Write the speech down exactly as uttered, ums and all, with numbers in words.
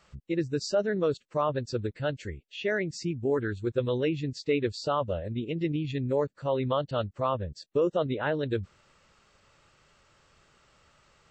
It is the southernmost province of the country, sharing sea borders with the Malaysian state of Sabah and the Indonesian North Kalimantan province, both on the island of